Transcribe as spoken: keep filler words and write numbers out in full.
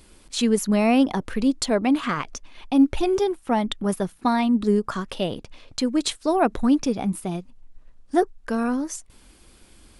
She was wearing a pretty turban hat, and pinned in front was a fine blue cockade, to which Flora pointed and said, "Look, girls."